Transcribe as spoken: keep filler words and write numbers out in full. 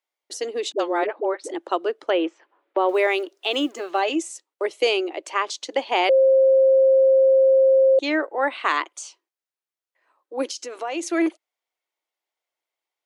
person who shall ride a horse in a public place while wearing any device or thing attached to the head, gear, or hat. Which device or